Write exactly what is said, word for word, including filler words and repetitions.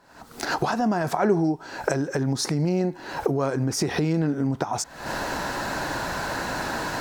وهذا ما يفعله المسلمين والمسيحيين المتعصبين.